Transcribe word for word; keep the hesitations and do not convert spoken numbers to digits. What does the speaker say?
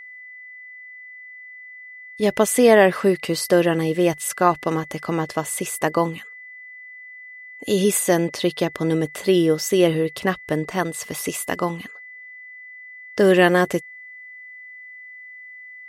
Jag passerar sjukhusdörrarna i vetskap om att det kommer att vara sista gången. I hissen trycker jag på nummer tre och ser hur knappen tänds för sista gången. Dörrarna till